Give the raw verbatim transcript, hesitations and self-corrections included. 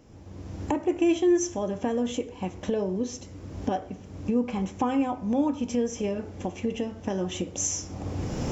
Applications for the fellowship have closed, but you can find out more details here for future fellowships.